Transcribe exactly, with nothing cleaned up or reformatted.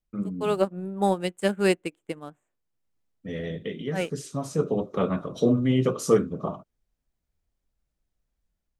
ところうん。が、もうめっちゃ増えてきてます。えー、え、はい。安く済ませようと思ったら、なんかコンビニとかそういうのとか、